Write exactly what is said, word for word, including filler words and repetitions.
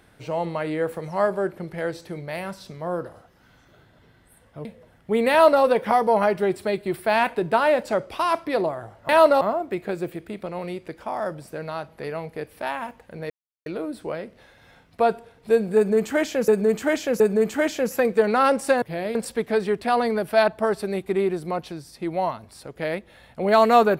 Jean Mayer from Harvard compares to mass murder. Okay. We now know that carbohydrates make you fat. The diets are popular. Now know, huh? Because if people don't eat the carbs, they're not, they don't get fat and they lose weight. But the, the nutritionists, the nutritionists, the nutritionists think they're nonsense. Okay? It's because you're telling the fat person he could eat as much as he wants. Okay? And we all know that